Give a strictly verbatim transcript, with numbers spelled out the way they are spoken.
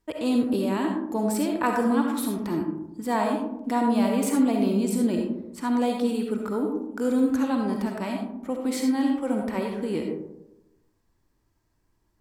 M एआ गंसे आगोमा फसंथान, जाय गामियारि सामलायनायनि जुनै सामलायगिरिफोरखौ गोरों खालामनो थाखाय प्रफेशनेल फोरोंथाय होयो।